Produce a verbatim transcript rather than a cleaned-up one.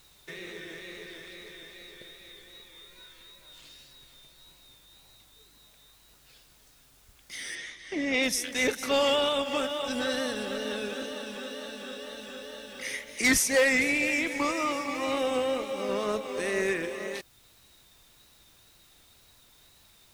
इस्तिकामत इसे ईमान